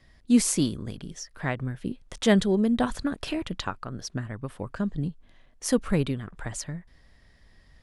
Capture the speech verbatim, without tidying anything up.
"You see, ladies," cried Murphy, "the gentlewoman doth not care to talk on this matter before company, so pray do not press her."